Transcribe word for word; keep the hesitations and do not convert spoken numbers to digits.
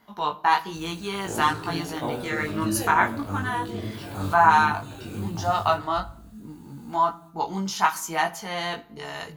با بقیه زنهای زندگی رینولدز فرق میکنه و اونجا آلما ما با اون شخصیت